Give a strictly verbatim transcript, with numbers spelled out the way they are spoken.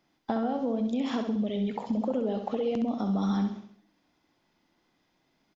ababonye Habumuremyi ku mugoroba yakoreyemo amahano